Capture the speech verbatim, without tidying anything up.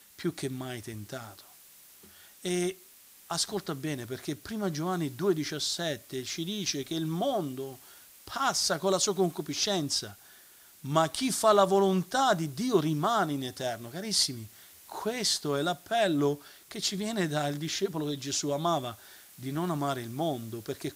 più che mai tentato. E ascolta bene, perché prima Giovanni due diciassette ci dice che il mondo passa con la sua concupiscenza, ma chi fa la volontà di Dio rimane in eterno. Carissimi, questo è l'appello che ci viene dal discepolo che Gesù amava, di non amare il mondo, perché